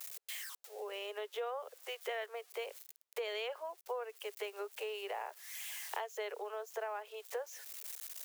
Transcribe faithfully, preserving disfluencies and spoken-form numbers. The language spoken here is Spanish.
Bueno, yo literalmente te dejo porque tengo que ir a hacer unos trabajitos